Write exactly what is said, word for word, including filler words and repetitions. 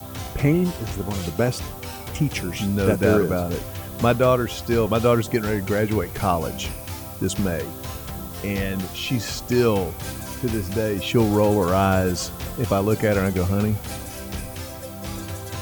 Pain is one of the best teachers no that there is. No doubt about it. My daughter's still, my daughter's getting ready to graduate college this May. And she's still, to this day, she'll roll her eyes if I look at her and I go, honey,